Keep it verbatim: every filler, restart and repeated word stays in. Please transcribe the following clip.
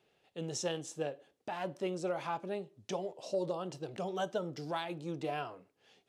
in the sense that bad things that are happening, don't hold on to them. Don't let them drag you down.